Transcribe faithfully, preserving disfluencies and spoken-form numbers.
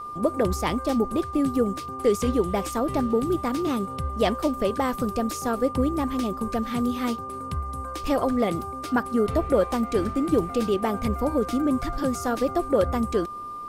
Bất động sản cho mục đích tiêu dùng, tự sử dụng đạt sáu trăm bốn mươi tám nghìn, giảm không phẩy ba phần trăm so với cuối năm hai nghìn không trăm hai mươi hai. Theo ông Lệnh, mặc dù tốc độ tăng trưởng tín dụng trên địa bàn thành phố Hồ Chí Minh thấp hơn so với tốc độ tăng trưởng